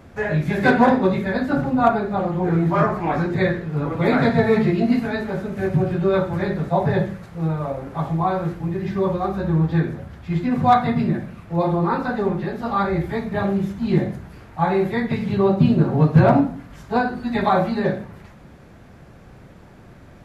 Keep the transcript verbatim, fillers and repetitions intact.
Există o diferență fundamentală, domnule, între proiecte de lege, indiferent că sunt pe procedură curentă sau pe uh, asumarea răspunderii și o ordonanță de urgență. Și știm foarte bine, o ordonanță de urgență are efect de amnistie, are efect de ghilotină. O dăm, stă câteva zile